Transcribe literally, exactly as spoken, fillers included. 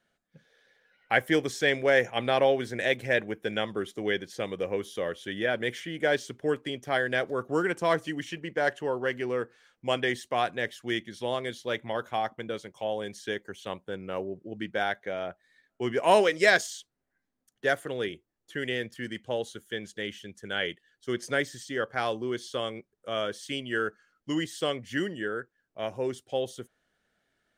I feel the same way. I'm not always an egghead with the numbers the way that some of the hosts are. So, yeah, make sure you guys support the entire network. We're going to talk to you. We should be back to our regular Monday spot next week. As long as, like, Mark Hochman doesn't call in sick or something, uh, we'll, we'll be back. Uh, we'll be. Oh, and yes, definitely tune in to the Pulse of Fins Nation tonight. So it's nice to see our pal Louis Sung uh, Senior, Louis Sung Junior uh, host Pulse of